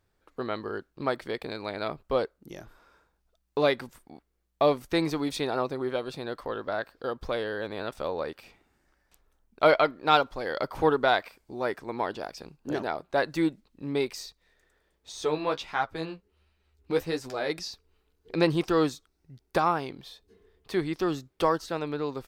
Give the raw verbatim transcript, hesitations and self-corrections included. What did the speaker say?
remember Mike Vick in Atlanta. But, yeah, like, of things that we've seen, I don't think we've ever seen a quarterback or a player in the N F L like, a, a, not a player, a quarterback like Lamar Jackson right no. now. That dude makes so much happen with his legs, and then he throws dimes, too. He throws darts down the middle of the